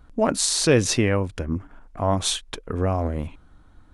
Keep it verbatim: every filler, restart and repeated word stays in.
"What says he of them?" asked Raleigh.